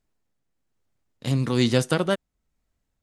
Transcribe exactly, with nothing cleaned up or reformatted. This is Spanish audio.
En rodillas tarda.